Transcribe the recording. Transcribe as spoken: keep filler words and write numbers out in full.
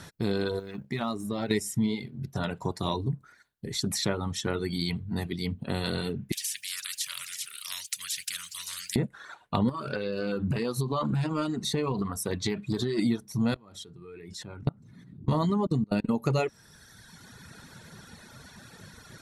Ee, Biraz daha resmi bir tane kot aldım. E, İşte dışarıdan dışarıda giyeyim, ne bileyim, e, birisi bir yere çağırır, altıma çekerim falan diye. Ama e, beyaz olan hemen şey oldu, mesela cepleri yırtılmaya başladı böyle içeriden. Ama anlamadım da, yani o kadar